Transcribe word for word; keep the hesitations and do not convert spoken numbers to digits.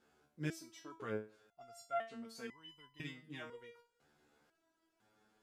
misinterpret on the spectrum of, say, we're either getting, you know, moving